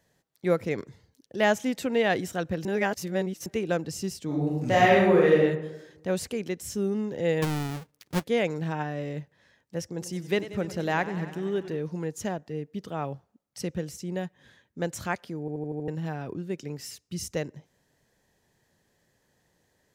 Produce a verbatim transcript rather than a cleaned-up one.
Joachim, lad os lige turnere Israel-Palæstina. Vi var en del om det sidste uge. Der er jo, øh, der er jo sket lidt siden. Øh, regeringen har, øh, hvad skal man sige, vendt på en tallerken, har givet et øh, humanitært øh, bidrag til Palæstina. Man trak jo den her udviklingsbistand